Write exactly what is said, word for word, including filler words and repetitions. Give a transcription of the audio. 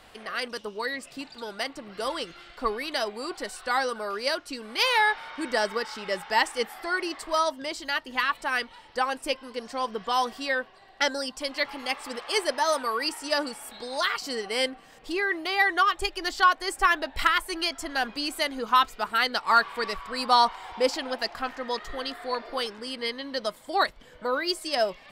Nine, but the Warriors keep the momentum going. Karina Wu to Starla Murillo to Nair, who does what she does best. It's thirty twelve Mission at the halftime. Dawn's taking control of the ball here. Emily Tinter connects with Isabella Mauricio, who splashes it in. Here, Nair not taking the shot this time, but passing it to Nambisen, who hops behind the arc for the three ball. Mission with a comfortable twenty-four point lead and into the fourth. Mauricio